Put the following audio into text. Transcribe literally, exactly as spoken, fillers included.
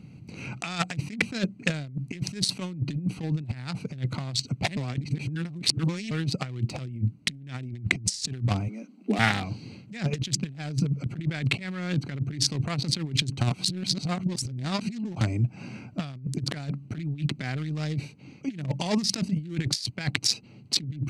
Uh, I think that um, if this phone didn't fold in half and it cost a penny, I would tell you do not even consider buying it. Wow. Yeah, it just it has a, a pretty bad camera. It's got a pretty slow processor, which is tough. So now if you line, um, it's got pretty weak battery life. You know, all the stuff that you would expect to be